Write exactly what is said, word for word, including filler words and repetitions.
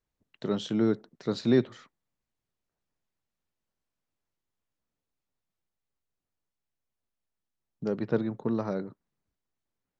ترانسليت ترانسليتور. ده بيترجم كل حاجة.